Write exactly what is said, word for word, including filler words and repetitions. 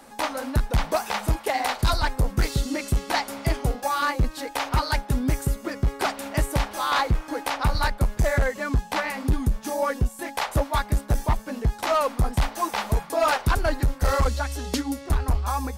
pulling up the button, some cash. I like a rich mix, black and Hawaiian chick. I like the mix with cut and supply it quick. I like a pair of them brand new Jordan six, so I can step up in the club, run full of bud. I know your girl Jackson, you plan on I'ma